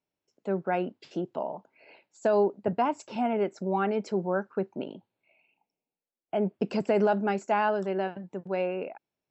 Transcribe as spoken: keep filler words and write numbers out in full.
the right people. So the best candidates wanted to work with me. And because they loved my style or they loved the way